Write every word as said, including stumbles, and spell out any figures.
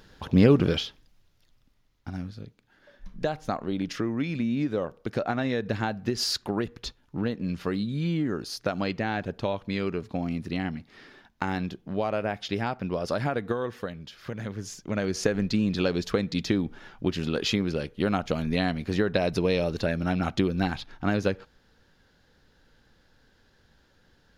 Knocked me out of it. And I was like, that's not really true really either. Because and I had had this script written for years that my dad had talked me out of going into the army. And what had actually happened was I had a girlfriend when I was when I was seventeen till I was twenty-two, which was she was like, you're not joining the army because your dad's away all the time and I'm not doing that. And I was like,